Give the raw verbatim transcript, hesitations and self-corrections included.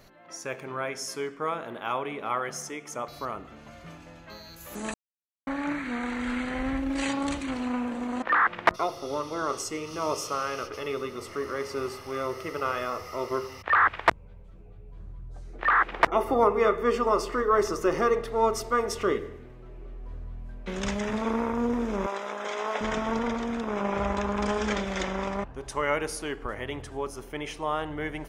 Second race Supra and Audi R S six up front. Alpha one, we're on scene. No sign of any illegal street races. We'll keep an eye out. Over. Alpha one, we have visual on street races. They're heading towards Spain Street. The Toyota Supra heading towards the finish line, moving